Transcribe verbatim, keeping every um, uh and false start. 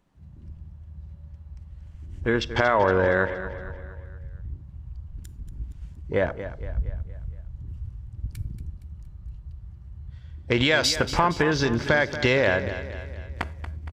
There's power there. Yeah. Yeah, yeah, yeah, yeah, yeah. And yes, the pump is in fact dead.